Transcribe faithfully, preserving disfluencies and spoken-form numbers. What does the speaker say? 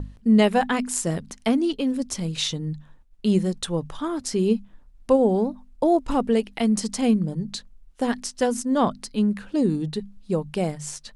Never accept any invitation, either to a party, ball, or public entertainment that does not include your guest.